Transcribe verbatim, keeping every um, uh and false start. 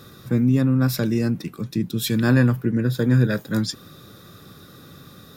Defendían una salida anticonstitucional en los primeros años de la transición.